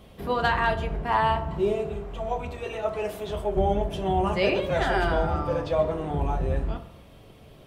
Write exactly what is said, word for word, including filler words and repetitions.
Before that, how do you prepare? Yeah, you know what, we do a little bit of physical warm-ups and all that. Do you? A bit of jogging and all that, yeah.